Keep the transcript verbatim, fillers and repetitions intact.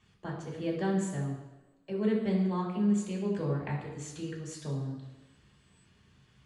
But if he had done so, it would have been locking the stable door after the steed was stolen.